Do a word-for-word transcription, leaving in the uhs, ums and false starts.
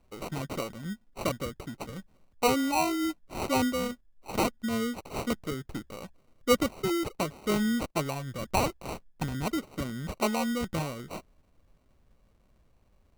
my cousin, Sunday Keeper, a long, slender, hot-nosed slippery keeper, with a series of fins along the back and another fin along the nose.